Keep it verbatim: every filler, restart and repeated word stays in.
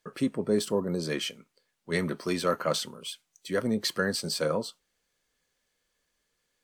We're a people-based organization. We aim to please our customers. Do you have any experience in sales?